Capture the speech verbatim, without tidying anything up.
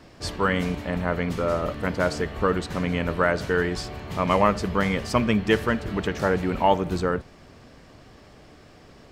Spring and having the fantastic produce coming in of raspberries. Um, I wanted to bring it something different, which I try to do in all the desserts.